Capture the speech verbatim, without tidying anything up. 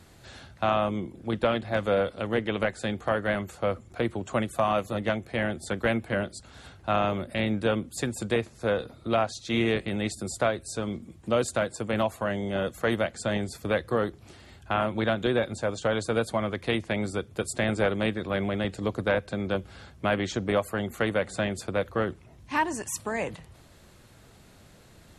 Um, we don't have a, a regular vaccine program for people twenty-five, uh, young parents, uh, grandparents. Um, and um, since the death uh, last year in the eastern states, um, those states have been offering uh, free vaccines for that group. Uh, we don't do that in South Australia, so that's one of the key things that, that stands out immediately, and we need to look at that and um, maybe should be offering free vaccines for that group. How does it spread?